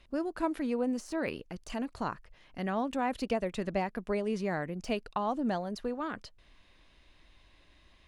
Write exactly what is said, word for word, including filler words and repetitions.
We will come for you in the surrey at ten o'clock, and all drive together to the back of Braley's yard and take all the melons we want."